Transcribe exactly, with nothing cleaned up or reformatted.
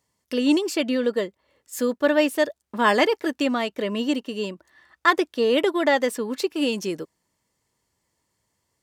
Cleaning ഷെഡ്യൂളുകൾ supervisor വളരെ കൃത്യമായി ക്രമീകരിക്കുകയും അത് കേടുകൂടാതെ സൂക്ഷിക്കുകയും ചെയ്തു.